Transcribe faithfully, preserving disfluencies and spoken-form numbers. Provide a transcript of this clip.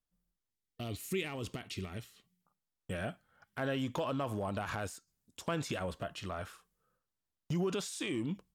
uh, three hours battery life. Yeah. And then you got another one that has twenty hours battery life. You would assume